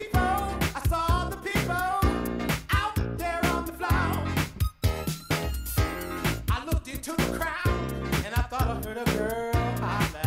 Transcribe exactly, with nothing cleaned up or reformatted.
I saw the people out there on the floor. I looked into the crowd and I thought I heard a girl holler.